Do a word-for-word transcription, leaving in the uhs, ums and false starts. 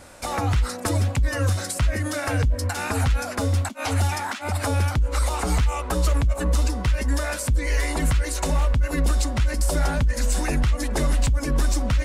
Don't care, stay mad. Bitch, I'm laughing cause you big mad. See it in your face, squad, baby, but you big sad. Niggas tweet, got me, got me twenty, but you big